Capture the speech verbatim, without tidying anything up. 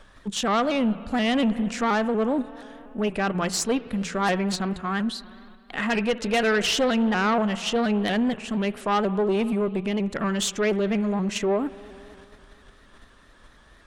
Charlie and plan and contrive a little, wake out of my sleep contriving sometimes, how to get together a shilling now and a shilling then that shall make father believe you are beginning to earn a stray living along shore.